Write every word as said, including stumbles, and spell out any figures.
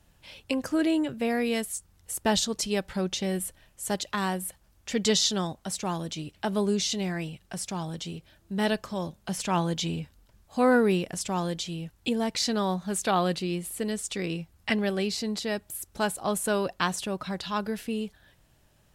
including various specialty approaches such as traditional astrology, evolutionary astrology, medical astrology, horary astrology, electional astrology, synastry, and relationships, plus also astrocartography.